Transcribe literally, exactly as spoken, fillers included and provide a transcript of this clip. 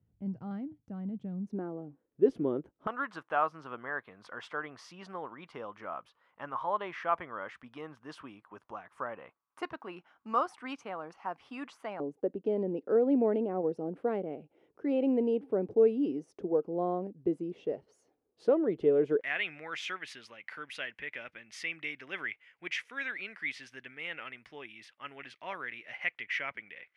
And I'm Dinah Jones-Mallow. This month, hundreds of thousands of Americans are starting seasonal retail jobs, and the holiday shopping rush begins this week with Black Friday. Typically, most retailers have huge sales that begin in the early morning hours on Friday, creating the need for employees to work long, busy shifts. Some retailers are adding more services like curbside pickup and same-day delivery, which further increases the demand on employees on what is already a hectic shopping day.